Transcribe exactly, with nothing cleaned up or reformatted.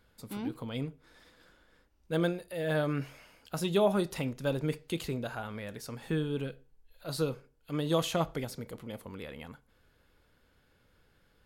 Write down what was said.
Så får mm. du komma in. Nej men, eh, alltså jag har ju tänkt väldigt mycket kring det här med liksom hur, alltså, ja, men jag köper ganska mycket av problemformuleringen.